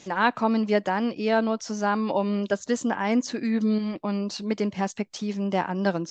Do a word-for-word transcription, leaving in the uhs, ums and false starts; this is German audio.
klar kommen wir dann eher nur zusammen, um das Wissen einzuüben und mit den Perspektiven der anderen